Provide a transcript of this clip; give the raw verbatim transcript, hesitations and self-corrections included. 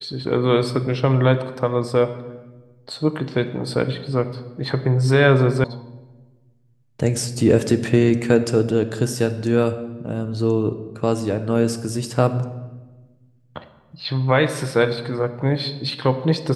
Ich, also es hat mir schon leid getan, dass er zurückgetreten ist, ehrlich gesagt. Ich habe ihn sehr, sehr, sehr. Denkst du, die F D P könnte unter Christian Dürr ähm, so quasi ein neues Gesicht haben? Ich weiß es ehrlich gesagt nicht. Ich glaube nicht, dass